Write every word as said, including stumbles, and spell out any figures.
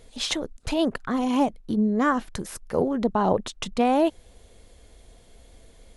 I should think I had enough to scold about today.